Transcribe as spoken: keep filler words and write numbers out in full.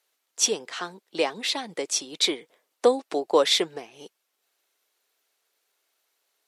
健康、良善的极致都不过是美。